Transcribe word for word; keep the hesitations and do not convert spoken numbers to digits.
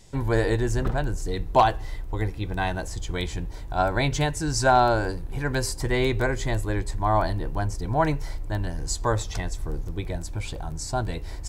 It is Independence Day, but we're going to keep an eye on that situation. Uh, rain chances, uh, hit or miss today, better chance later tomorrow and Wednesday morning, then a sparse chance for the weekend, especially on Sunday.